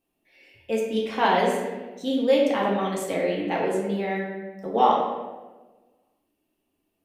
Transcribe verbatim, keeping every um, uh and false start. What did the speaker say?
is because he lived at a monastery that was near the wall.